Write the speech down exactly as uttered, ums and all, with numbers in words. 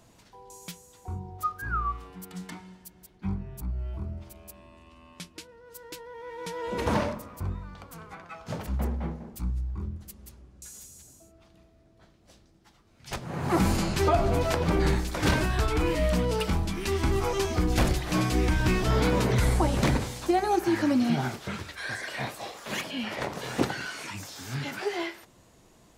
Coming in. Be careful. Okay. Thank you.